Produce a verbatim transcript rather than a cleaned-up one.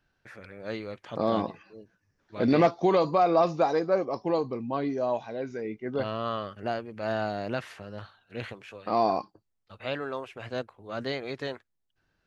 ايوه بتحط عليه. اه. انما وبعدين. الكولر بقى اللي قصدي عليه ده بيبقى كولر بالميه وحاجات زي كده. اه لا بيبقى لفة، ده رخم شوية. اه. طب حلو لو مش محتاجه، وبعدين ايه تاني؟